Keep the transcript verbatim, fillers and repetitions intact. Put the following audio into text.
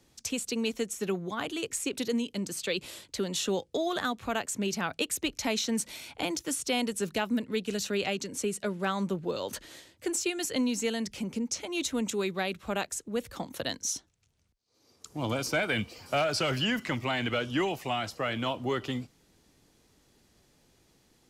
testing methods that are widely accepted in the industry to ensure all our products meet our expectations and the standards of government regulatory agencies around the world. Consumers in New Zealand can continue to enjoy Raid products with confidence. Well, that's that then. Uh, so if you've complained about your fly spray not working,